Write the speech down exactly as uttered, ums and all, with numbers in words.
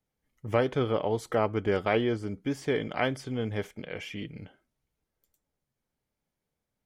Weitere Ausgabe der Reihe sind bisher in einzelnen Heften erschienen.